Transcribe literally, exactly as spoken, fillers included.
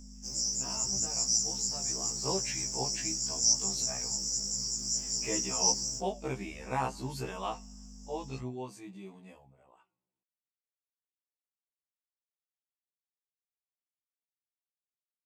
Náhoda raz postavila z očí v oči tomuto zveru. Keď ho poprvý raz uzrela, od hrôzy div neumrela.